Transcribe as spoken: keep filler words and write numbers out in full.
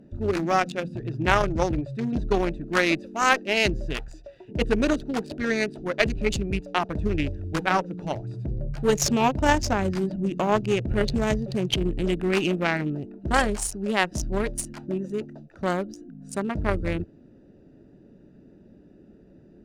School in Rochester is now enrolling students going to grades five and six. It's a middle school experience where education meets opportunity without the cost. With small class sizes, we all get personalized attention and a great environment. Plus, we have sports, music, clubs, summer programs,